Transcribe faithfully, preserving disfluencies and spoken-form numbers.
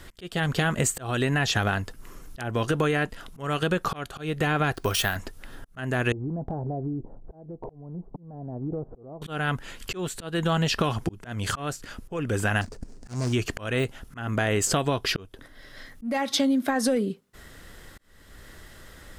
که کم کم استحاله نشوند. در واقع باید مراقب کارت‌های دعوت باشند. من در رژیم پهلوی فرد کمونیستی معنوی را سراغ دارم که استاد دانشگاه بود و می‌خواست پل بزند، اما یک باره منبع ساواک شد. در چنین فضایی